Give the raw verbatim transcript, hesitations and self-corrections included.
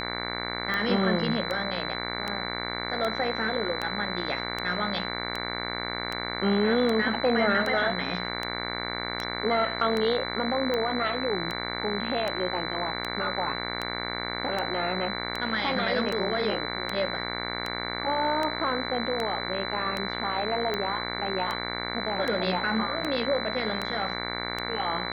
น้ามีความคิดเห็นว่าไงเนี่ยว่าจะรถไฟฟ้าหรือรถน้ำมันดีอะน้าว่าไงอืมน้าเป็นน้าไปฝั่งไหนน้าเอางี้มันต้องดูว่าน้าอยู่กรุงเทพหรือต่างจังหวัดมากกว่าสำหรับน้านะทำไมทำไมต้องดูว่าอยู่กรุงเทพอะก็ความสะดวกในการใช้และระยะระยะก็เดี๋ยวนี้ปั๊มก็มีทั่วประเทศแล้วไม่ใช่หรอหรอ